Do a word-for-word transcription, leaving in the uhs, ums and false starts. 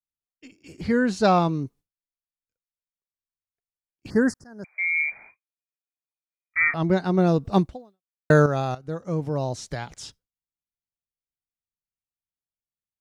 here's um here's Tennessee. I'm gonna I'm gonna I'm pulling their uh, their overall stats.